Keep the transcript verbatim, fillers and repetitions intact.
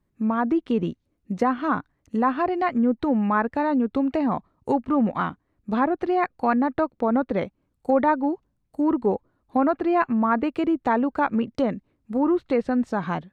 ᱢᱟᱫᱤᱠᱮᱨᱤ, ᱡᱟᱦᱟᱸ ᱞᱟᱦᱟ ᱨᱮᱱᱟᱜ ᱧᱩᱛᱩᱢ ᱢᱟᱨᱠᱟᱨᱟ ᱧᱩᱛᱩᱢ ᱛᱮᱦᱚᱸ ᱩᱯᱨᱩᱢᱚᱜᱼᱟ, ᱵᱷᱟᱨᱚᱛ ᱨᱮᱭᱟᱜ ᱠᱚᱨᱱᱟᱴᱚᱠ ᱯᱚᱱᱚᱛ ᱨᱮ ᱠᱳᱰᱟᱜᱩ (ᱠᱩᱨᱜ) ᱦᱚᱱᱚᱛ ᱨᱮᱭᱟᱜ ᱢᱟᱫᱤᱠᱮᱨᱤ ᱛᱟᱞᱩᱠ ᱟᱜ ᱢᱤᱫᱴᱮᱱ ᱵᱩᱨᱩ ᱥᱴᱮᱥᱚᱱ ᱥᱟᱦᱟᱨ ᱾